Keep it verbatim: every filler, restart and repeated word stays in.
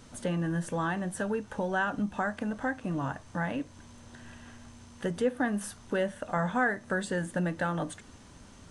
stand in this line, and so we pull out and park in the parking lot, right? The difference with our heart versus the McDonald's